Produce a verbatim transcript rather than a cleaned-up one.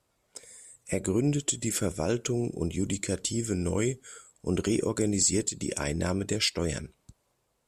Er gründete die Verwaltung und Judikative neu und reorganisierte die Einnahme der Steuern.